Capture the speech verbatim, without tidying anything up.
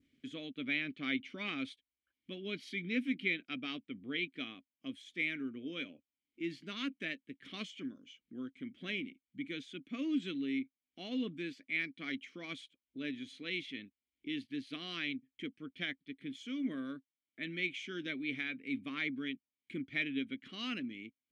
result of antitrust. But what's significant about the breakup of Standard Oil is not that the customers were complaining, because supposedly all of this antitrust legislation is designed to protect the consumer and make sure that we have a vibrant, competitive economy.